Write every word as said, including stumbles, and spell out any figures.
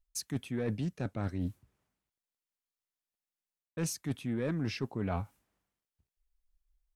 Est-ce que tu habites à Paris? Est-ce que tu aimes le chocolat?